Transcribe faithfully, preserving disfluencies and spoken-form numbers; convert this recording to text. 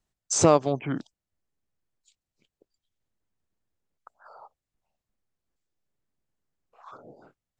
Ça a vendu.